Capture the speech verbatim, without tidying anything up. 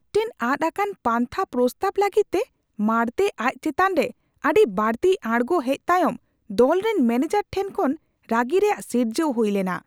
ᱢᱤᱫᱴᱟᱝ ᱟᱫ ᱟᱠᱟᱱ ᱯᱟᱱᱛᱷᱟ ᱯᱨᱚᱥᱛᱟᱵ ᱞᱟᱹᱜᱤᱫᱛᱮ ᱢᱟᱲᱛᱮ ᱟᱡ ᱪᱮᱛᱟᱱ ᱨᱮ ᱟᱹᱰᱤ ᱵᱟᱹᱲᱛᱤ ᱟᱲᱜᱳ ᱦᱮᱡ ᱛᱟᱭᱚᱢ ᱫᱚᱞ ᱨᱮᱱ ᱢᱚᱱᱮᱡᱟᱨ ᱴᱷᱮᱱ ᱠᱷᱚᱱ ᱨᱟᱹᱜᱤ ᱨᱮᱭᱟᱜ ᱥᱤᱨᱡᱟᱹᱣ ᱦᱩᱭ ᱞᱮᱱᱟ ᱾